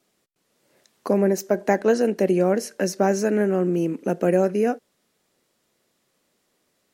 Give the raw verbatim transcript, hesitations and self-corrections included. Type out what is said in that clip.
Com en espectacles anteriors, es basen en el mim, la paròdia